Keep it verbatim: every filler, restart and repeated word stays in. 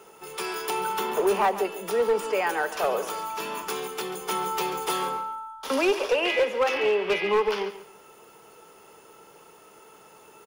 We had to really stay on our toes. Week eight is when he was moving